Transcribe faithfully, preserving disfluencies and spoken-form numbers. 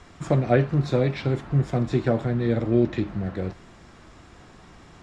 Von alten Zeitschriften fand sich auch ein Erotikmagazin.